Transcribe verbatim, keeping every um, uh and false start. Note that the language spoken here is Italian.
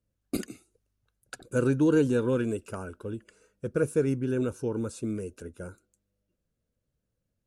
Per ridurre gli errori nei calcoli è preferibile una forma simmetrica.